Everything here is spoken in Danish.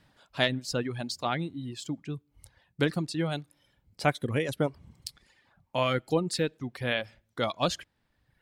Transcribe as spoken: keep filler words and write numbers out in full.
har jeg inviteret Johan Strange i studiet. Velkommen til, Johan. Tak skal du have, Asbjørn. Og grunden til, at du kan gøre os